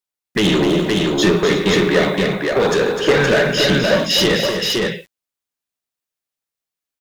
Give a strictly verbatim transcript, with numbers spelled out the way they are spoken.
例如例如智慧电表电表或者天然气管线线。